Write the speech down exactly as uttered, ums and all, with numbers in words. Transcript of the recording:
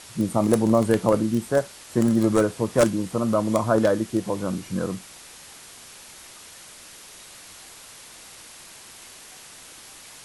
bir insan bile bundan zevk alabildiyse senin gibi böyle sosyal bir insanın ben bundan hayli hayli keyif alacağını düşünüyorum.